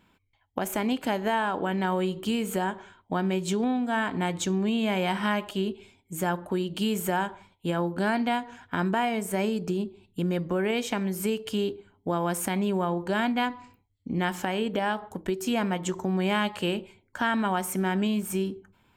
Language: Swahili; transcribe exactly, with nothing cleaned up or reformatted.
Wasanii kadhaa wanaoigiza wamejiunga na Jumuiya ya Haki za Kuigiza ya Uganda, ambayo zaidi imeboresha muziki wa wasanii wa Uganda na faida kupitia majukumu yake kama wasimamizi